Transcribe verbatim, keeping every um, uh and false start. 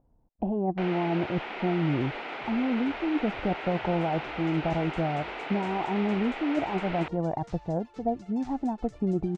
Hey everyone, it's Jamie. I'm releasing the Skip Vocal live stream that I did. Now, I'm releasing it as a regular episode so that you have an opportunity